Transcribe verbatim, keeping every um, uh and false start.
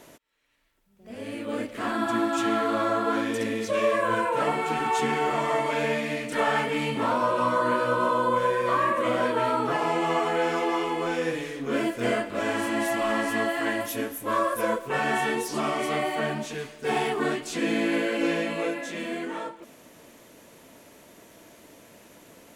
They would come to cheer our way, to cheer our way, to cheer our way, driving all our ill away, driving all our ill away, with their pleasant smiles of friendship, with their pleasant smiles of friendship, they would cheer, they would cheer up.